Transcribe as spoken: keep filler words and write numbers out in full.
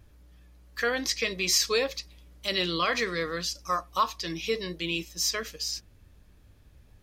Currents can be swift and in larger rivers are often hidden beneath the surface.